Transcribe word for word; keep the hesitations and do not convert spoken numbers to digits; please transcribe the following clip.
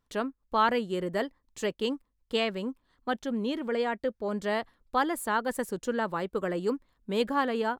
ஏற்றம், பாறை ஏறுதல், ட்ரெக்கிங், கேவிங் மற்றும் நீர் விளையாட்டு போன்ற பல சாகச சுற்றுலா வாய்ப்புகளையும் மேகாலயா